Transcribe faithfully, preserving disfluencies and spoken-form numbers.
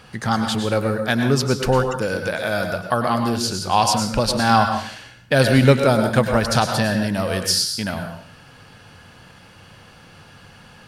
comics or whatever. And Elizabeth Torque, the the, uh, the art on this is awesome. And plus now, as we looked on the Cover Price top ten, you know, it's, you know,